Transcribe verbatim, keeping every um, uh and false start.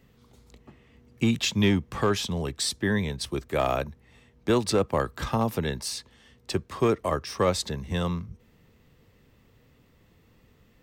Each new personal experience with God builds up our confidence to put our trust in Him.